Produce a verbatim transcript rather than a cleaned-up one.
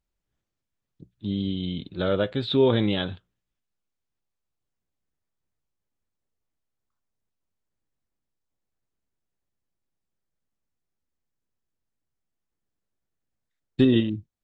Y la verdad que estuvo genial. Sí.